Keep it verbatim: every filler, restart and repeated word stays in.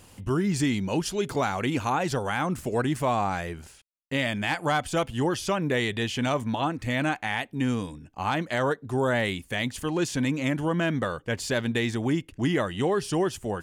Breezy, mostly cloudy, highs around forty-five. And that wraps up your Sunday edition of Montana at Noon. I'm Eric Gray. Thanks for listening, and remember that seven days a week, we are your source for